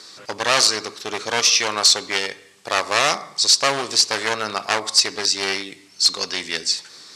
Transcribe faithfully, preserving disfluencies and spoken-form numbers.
Obrazy, do których rości ona sobie prawa, zostały wystawione na aukcję bez jej zgody i wiedzy.